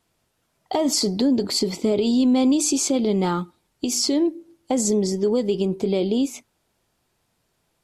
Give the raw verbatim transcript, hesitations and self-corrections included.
Ad seddun deg usebter i yiman-is isallen-a: Isem, azemz d wadeg n tlalit.